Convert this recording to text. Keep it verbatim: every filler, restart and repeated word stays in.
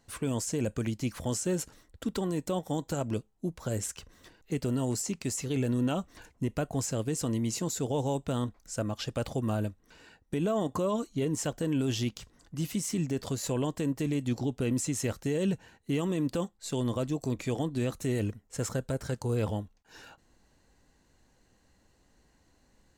influencer la politique française tout en étant rentable, ou presque. Étonnant aussi que Cyril Hanouna n'ait pas conservé son émission sur Europe un, ça marchait pas trop mal. Mais là encore, il y a une certaine logique. Difficile d'être sur l'antenne télé du groupe M six R T L et en même temps sur une radio concurrente de R T L. Ça serait pas très cohérent.